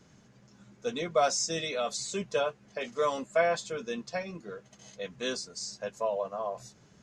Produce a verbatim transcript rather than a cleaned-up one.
The nearby city of Ceuta had grown faster than Tanger, and business had fallen off.